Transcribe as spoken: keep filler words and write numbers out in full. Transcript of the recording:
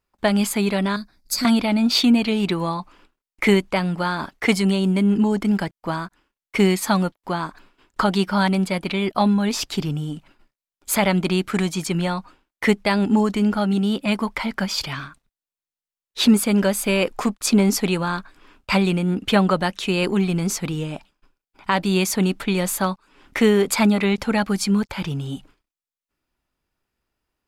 방에서 일어나 창이라는 시내를 이루어 그 땅과 그 중에 있는 모든 것과 그 성읍과 거기 거하는 자들을 엄몰시키리니 사람들이 부르짖으며 그 땅 모든 거민이 애곡할 것이라. 힘센 것에 굽치는 소리와 달리는 병거바퀴에 울리는 소리에 아비의 손이 풀려서 그 자녀를 돌아보지 못하리니